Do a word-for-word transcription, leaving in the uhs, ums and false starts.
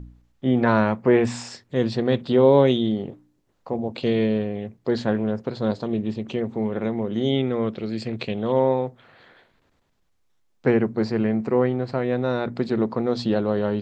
Y nada, pues él se metió y como que, pues algunas personas también dicen que fue un remolino, otros dicen que no, pero pues él entró y no sabía nadar, pues yo lo conocía, lo había